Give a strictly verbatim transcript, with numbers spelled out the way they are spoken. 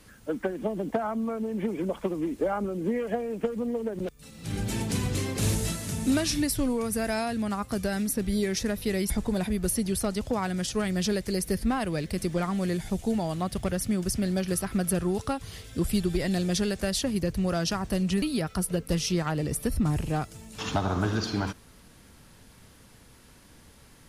التليفون نتاعهم ما يمشيوش المخطوط فيه، يعملوا مزيان يسيبوا لأولادنا. مجلس الوزراء المنعقد أمس بإشراف رئيس حكومة الحبيب الصيدي يصادق على مشروع مجلة الاستثمار، والكاتب العام للحكومة والناطق الرسمي باسم المجلس أحمد زروق يفيد بأن المجلة شهدت مراجعة جدية قصد التشجيع على الاستثمار. نظر المجلس في